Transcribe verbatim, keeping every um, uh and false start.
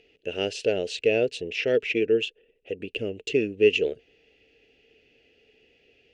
The hostile scouts and sharpshooters had become too vigilant.